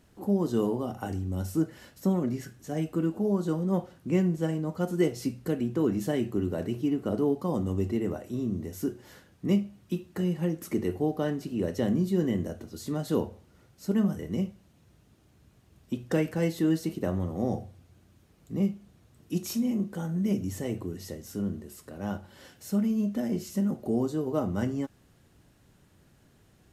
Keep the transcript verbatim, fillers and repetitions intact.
工場があります。そのリサイクル工場の現在の数でしっかりとリサイクルができるかどうかを述べてればいいんです。ね、いっかい貼り付けて交換時期がじゃあにじゅうねんだったとしましょう。それまでね、いっかい回収してきたものをね、いちねんかんでリサイクルしたりするんですから、それに対しての工場が間に合